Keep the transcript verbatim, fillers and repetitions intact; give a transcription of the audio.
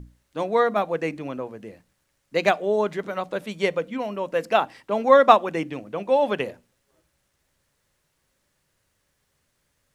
Don't worry about what they're doing over there. They got oil dripping off their feet. Yeah, but you don't know if that's God. Don't worry about what they're doing. Don't go over there.